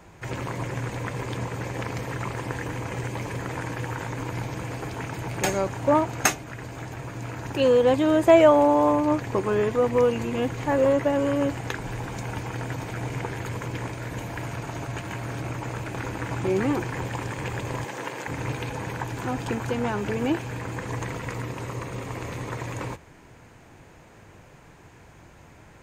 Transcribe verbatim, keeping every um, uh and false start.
그래갖고 끓여주세요. 보글보글 타글바글. 얘는 어, 김 때문에 안 보이네.